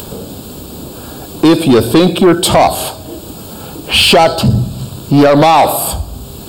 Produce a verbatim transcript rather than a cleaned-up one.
If you think you're tough, shut your mouth.